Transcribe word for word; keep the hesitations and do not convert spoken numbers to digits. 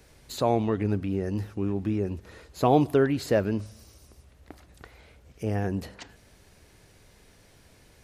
psalm we're going to be in. We will be in Psalm thirty-seven, and